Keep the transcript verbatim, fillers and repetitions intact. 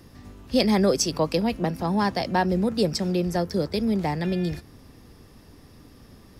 Hiện Hà Nội chỉ có kế hoạch bắn pháo hoa tại ba mươi mốt điểm trong đêm giao thừa Tết Nguyên đán năm hai nghìn không trăm hai mươi hai.